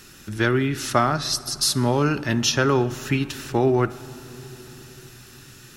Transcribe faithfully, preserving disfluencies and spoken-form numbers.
Very fast, small and shallow feet forward.